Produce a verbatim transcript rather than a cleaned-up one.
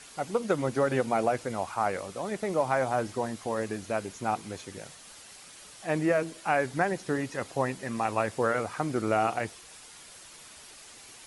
I've lived the majority of my life in Ohio. The only thing Ohio has going for it is that it's not Michigan. And yet, I've managed to reach a point in my life where, alhamdulillah, I